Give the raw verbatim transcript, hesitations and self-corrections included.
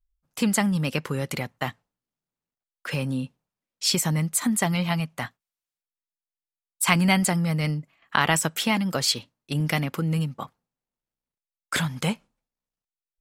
팀장님에게 보여드렸다. 괜히 시선은 천장을 향했다. 잔인한 장면은 알아서 피하는 것이 인간의 본능인 법. 그런데